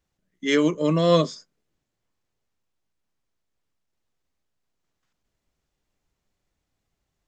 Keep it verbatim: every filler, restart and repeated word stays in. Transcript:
Y u- unos,